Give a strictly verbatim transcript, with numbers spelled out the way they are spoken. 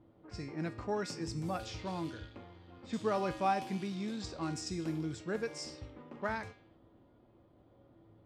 See, and of course is much stronger. Super Alloy five can be used on sealing loose rivets, crack,